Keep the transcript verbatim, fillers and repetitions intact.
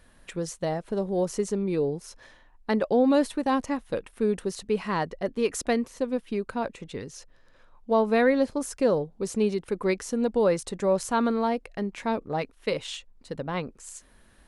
was there for the horses and mules, and almost without effort food was to be had at the expense of a few cartridges, while very little skill was needed for Griggs and the boys to draw salmon-like and trout-like fish to the banks.